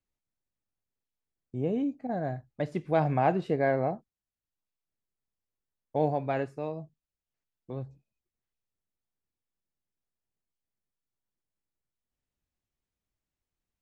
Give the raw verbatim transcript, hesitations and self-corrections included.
E aí, cara? Mas tipo, armado chegaram lá? Ou roubaram só? Pô,